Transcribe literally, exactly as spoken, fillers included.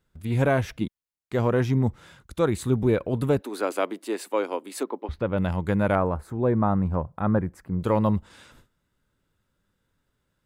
výhrážky režimu, ktorý sľubuje odvetu za zabitie svojho vysokopostaveného generála Sulejmányho americkým dronom.